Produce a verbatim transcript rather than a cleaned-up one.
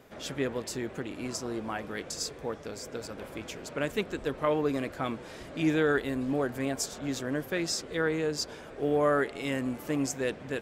should be able to pretty easily migrate to support those those other features. But I think that they're probably going to come either in more advanced user interface areas or in things that, that